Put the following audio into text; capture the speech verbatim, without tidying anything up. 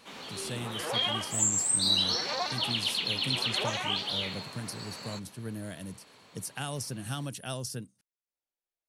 Just saying this stuff and he's saying this to Rhaenyra. I think he's, uh, thinks he's talking uh, about the prince of his promise to Rhaenyra, and it's it's Alicent and how much Alicent